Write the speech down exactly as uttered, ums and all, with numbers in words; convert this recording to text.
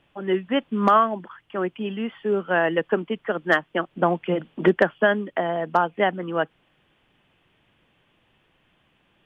On a huit membres qui ont été élus sur euh, le comité de coordination, donc euh, deux personnes euh, basées à Maniwaki.